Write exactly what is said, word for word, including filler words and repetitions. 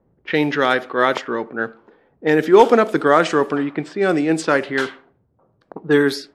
chain drive garage door opener. And if you open up the garage door opener, you can see on the inside here, there's